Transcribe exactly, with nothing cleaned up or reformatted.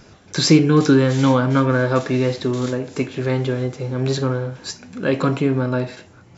to say no to them. No, I'm not gonna help you guys to like take revenge or anything. I'm just gonna like continue with my life.